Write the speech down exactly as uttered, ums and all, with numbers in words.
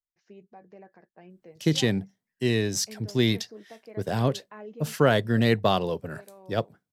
Kitchen is complete without a frag grenade bottle opener. Yep.